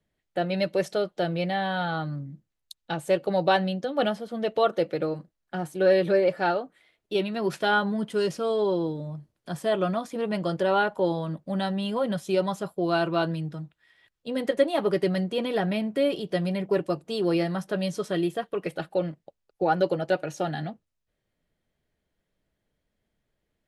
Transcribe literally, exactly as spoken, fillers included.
También me he puesto también a, mm, a hacer como badminton. Bueno, eso es un deporte, pero as- lo he, lo he dejado. Y a mí me gustaba mucho eso, hacerlo, ¿no? Siempre me encontraba con un amigo y nos íbamos a jugar badminton. Y me entretenía porque te mantiene la mente y también el cuerpo activo. Y además también socializas porque estás con, jugando con otra persona, ¿no?